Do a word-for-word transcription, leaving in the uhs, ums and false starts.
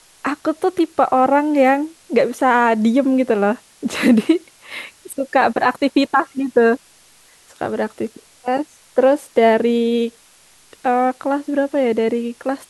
Aku tuh tipe orang yang nggak bisa diem gitu loh. Jadi suka beraktivitas gitu. Suka beraktivitas. Terus dari eh, kelas berapa ya? Dari kelas